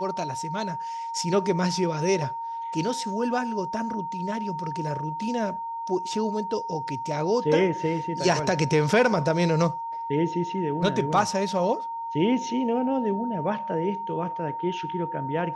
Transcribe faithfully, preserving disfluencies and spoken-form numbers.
corta la semana, sino que más llevadera. Que no se vuelva algo tan rutinario, porque la rutina llega un momento o que te agota sí, sí, sí, y hasta cual. Que te enferma también, ¿o no? Sí, sí, sí, de una. ¿No te pasa una. Eso a vos? Sí, sí, no, no, de una, basta de esto, basta de aquello, quiero cambiar.